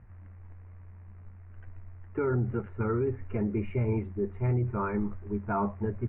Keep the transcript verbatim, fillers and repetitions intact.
Terms of service can be changed at any time without notification.